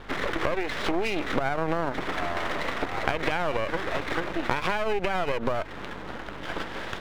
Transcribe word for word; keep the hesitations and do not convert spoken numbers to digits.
That'd be sweet, but I don't know. I doubt it. I highly doubt it, but